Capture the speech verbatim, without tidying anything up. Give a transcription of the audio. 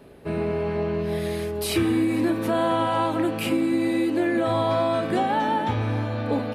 Tu ne parles qu'une langue.